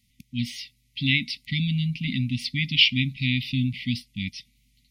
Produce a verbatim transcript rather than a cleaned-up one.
was played prominently in the Swedish vampire film Frostbite.